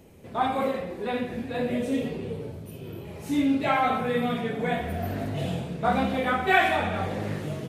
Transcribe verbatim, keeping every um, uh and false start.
Quand on dit les si nous avons vraiment de ouais, par exemple, il y a personne.